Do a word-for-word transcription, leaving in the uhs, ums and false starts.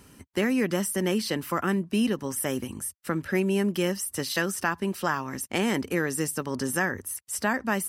They're your destination for unbeatable savings, from premium gifts to show-stopping flowers and irresistible desserts. Start by